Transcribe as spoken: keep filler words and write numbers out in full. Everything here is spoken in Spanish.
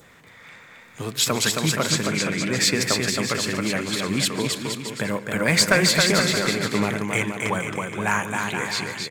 Nosotros estamos aquí para servir a la Iglesia, estamos aquí para servir a los obispos, pero, pero esta decisión se tiene que tomar el pueblo, la Iglesia.